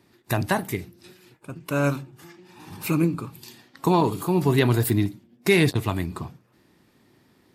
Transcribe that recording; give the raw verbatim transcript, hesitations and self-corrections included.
¿Cantar qué? Cantar flamenco. ¿Cómo, cómo podríamos definir qué es el flamenco?